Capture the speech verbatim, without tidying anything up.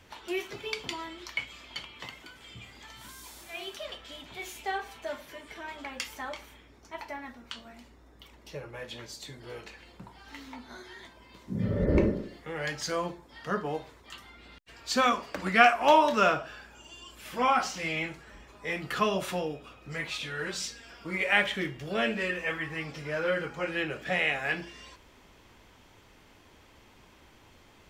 Here's the pink one. Now you can eat this stuff, the fruit cone by itself. I've done it before. Can't imagine it's too good. Alright, so purple. So we got all the frosting in colorful mixtures. We actually blended everything together to put it in a pan.